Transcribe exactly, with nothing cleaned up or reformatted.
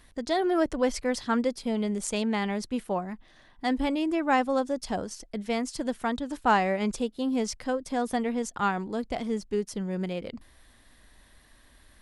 The gentleman with the whiskers hummed a tune in the same manner as before, and pending the arrival of the toast, advanced to the front of the fire, and taking his coat-tails under his arm, looked at his boots and ruminated.